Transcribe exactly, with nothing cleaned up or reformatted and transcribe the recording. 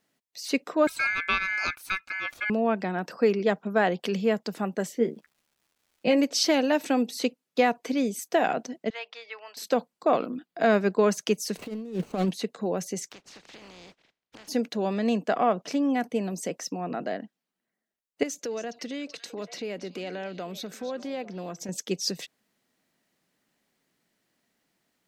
Psykos är förmågan att skilja på verklighet och fantasi. Enligt källa från psykiatristöd, Region Stockholm, övergår schizofreni från psykos i schizofreni när symptomen inte avklingat inom sex månader. Det står att drygt två tredjedelar av de som får diagnosen schizofreni